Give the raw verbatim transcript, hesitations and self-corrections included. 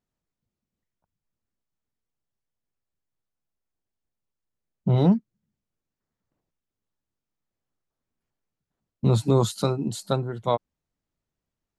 Hum? No, no stand, no stand virtual.